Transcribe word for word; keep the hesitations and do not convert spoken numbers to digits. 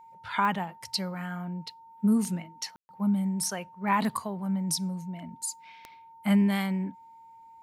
product around movement, like women's, like radical women's movements. And then